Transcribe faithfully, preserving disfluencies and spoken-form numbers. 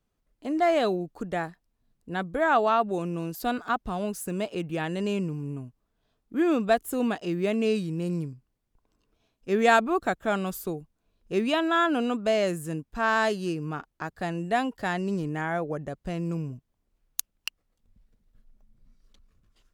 Nda yɛ awukuda, na bere a wɔabɔ nnɔnson apam wo sema aduanan anum no, wim bɛtew ma awia no ayi n'anyim. Awiabew kakra no so, awia no ano no bɛyɛ dzen pa ara yie ma akanda nkaa no nyinaa wɔ dapɛn no mu.